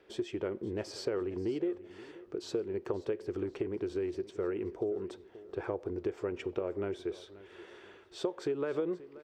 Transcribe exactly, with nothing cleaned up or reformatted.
You don't necessarily need it, but certainly in the context of leukemic disease, it's very important to help in the differential diagnosis. S O X eleven